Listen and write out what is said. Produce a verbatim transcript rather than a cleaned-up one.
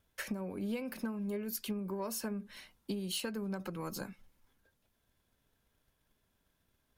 Pchnął, jęknął nieludzkim głosem i siadł na podłodze.